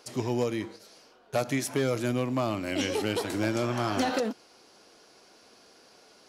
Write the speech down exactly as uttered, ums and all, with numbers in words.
hovorí, tá ty spievaš nenormálne, vieš, vieš, tak nenormálne. Ďakujem.